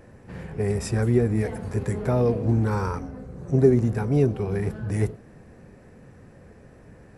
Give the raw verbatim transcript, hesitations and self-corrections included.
Eh, se había de, detectado una, un debilitamiento de, de